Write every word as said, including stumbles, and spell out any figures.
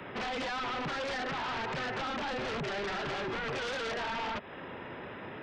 దయామయ రాజ కమలు